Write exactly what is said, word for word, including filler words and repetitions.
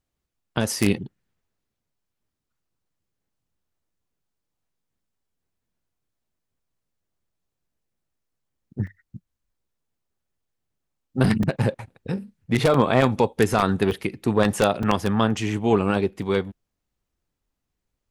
Eh sì, diciamo è un po' pesante perché tu pensa, no, se mangi cipolla non è che ti puoi